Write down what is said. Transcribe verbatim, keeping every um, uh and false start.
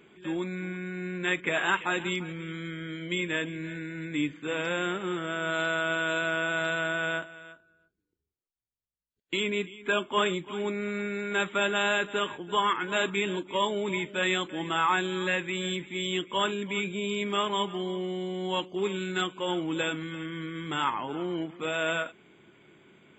لستن كأحد من النساء إن اتقيتن فلا تخضعن بالقول فيطمع الذي في قلبه مرض وقلن قولا معروفا